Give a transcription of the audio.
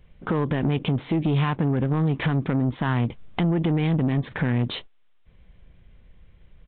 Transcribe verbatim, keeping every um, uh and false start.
Gold that made kintsugi happen would have only come from inside, and would demand immense courage.